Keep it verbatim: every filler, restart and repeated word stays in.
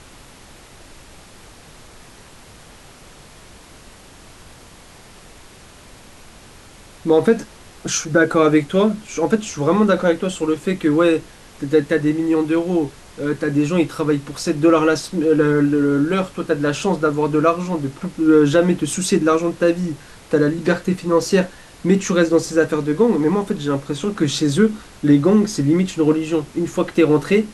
Mais en fait, je suis d'accord avec toi. Je- En fait, je suis vraiment d'accord avec toi sur le fait que, ouais, t'as, t'as des millions d'euros, euh, t'as des gens, ils travaillent pour sept dollars la sem- euh, le- le- l'heure. Toi, t'as de la chance d'avoir de l'argent, de plus euh, jamais te soucier de l'argent de ta vie. T'as la liberté financière, mais tu restes dans ces affaires de gang. Mais moi, en fait, j'ai l'impression que chez eux, les gangs, c'est limite une religion. Une fois que t'es rentré,